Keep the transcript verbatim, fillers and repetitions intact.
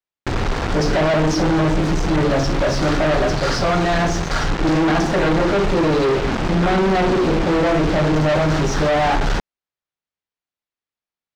pues cada vez son más difíciles la situación para las personas y demás, pero yo creo que no hay nadie que pueda dejar de dar, aunque sea